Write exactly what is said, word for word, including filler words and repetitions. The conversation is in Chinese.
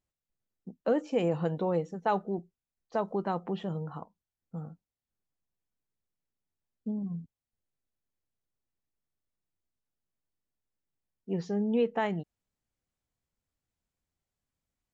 而且也很多也是照顾照顾到不是很好。嗯嗯，有时虐待你。